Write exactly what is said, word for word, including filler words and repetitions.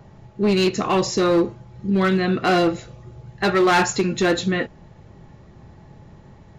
we need to also warn them of everlasting judgment.